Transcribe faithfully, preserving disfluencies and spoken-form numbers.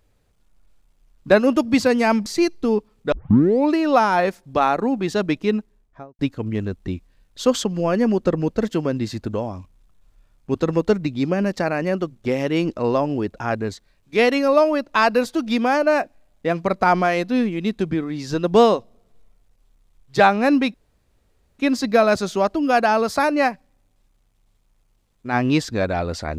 Dan untuk bisa nyampe situ, the only life baru bisa bikin healthy community. So semuanya muter-muter cuman di situ doang. Muter-muter di gimana caranya untuk getting along with others. Getting along with others tuh gimana? Yang pertama itu you need to be reasonable. Jangan bikin segala sesuatu gak ada alasannya. Nangis gak ada alasannya.